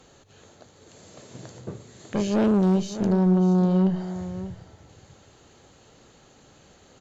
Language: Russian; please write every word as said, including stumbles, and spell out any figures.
женись на мне.